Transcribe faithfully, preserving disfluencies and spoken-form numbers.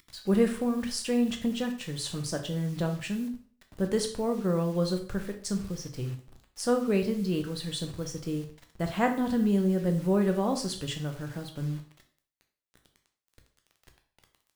would have formed strange conjectures from such an injunction, but this poor girl was of perfect simplicity. So great indeed was her simplicity, that had not Amelia been void of all suspicion of her husband,